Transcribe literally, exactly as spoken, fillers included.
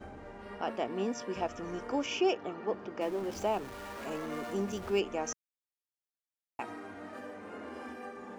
But that means we have to negotiate and work together with them and integrate their